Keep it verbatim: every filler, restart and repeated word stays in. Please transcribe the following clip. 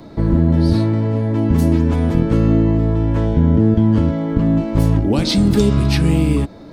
Watching vapor trail.